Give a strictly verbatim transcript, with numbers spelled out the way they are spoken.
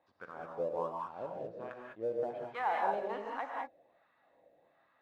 It's been around for a long time. Is that your impression? Yeah, I mean, this, I,